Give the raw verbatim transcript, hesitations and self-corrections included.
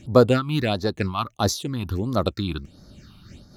ബദാമി രാജാക്കന്മാർ അശ്വമേധവും നടത്തിയിരുന്നു.